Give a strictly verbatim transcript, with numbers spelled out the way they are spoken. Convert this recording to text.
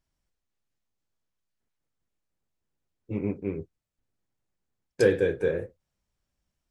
嗯嗯嗯，对对对。